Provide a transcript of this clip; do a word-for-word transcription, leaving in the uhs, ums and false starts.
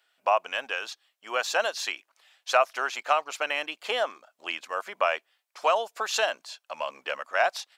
Bob Menendez, U S Senate seat. South Jersey Congressman Andy Kim leads Murphy by twelve percent among Democrats.